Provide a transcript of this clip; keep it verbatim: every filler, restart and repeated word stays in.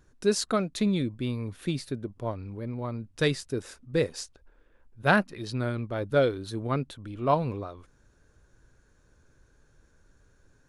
discontinue being feasted upon when one tasteth best. That is known by those who want to be long loved.